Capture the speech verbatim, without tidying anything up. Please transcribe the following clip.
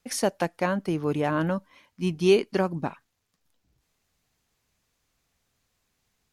Ex attaccante ivoriano Didier Drogba.